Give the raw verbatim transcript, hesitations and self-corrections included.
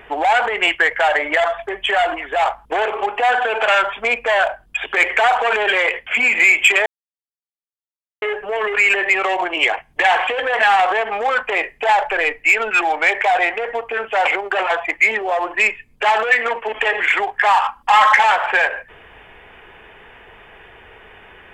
Oamenii pe care i-am specializat vor putea să transmită spectacolele fizice molurile din România. De asemenea, avem multe teatre din lume care, neputând să ajungă la Sibiu, au zis, dar noi nu putem juca acasă